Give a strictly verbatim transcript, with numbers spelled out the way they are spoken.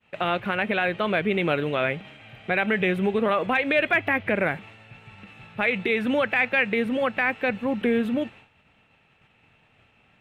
आ, खाना खिला देता हूँ, मैं भी नहीं मर दूंगा भाई। मैंने अपने डेज़मो को थोड़ा, भाई मेरे पे अटैक कर रहा है भाई। डेज़मो अटैक कर, डेज़मो अटैक कर ब्रो, डेज़मो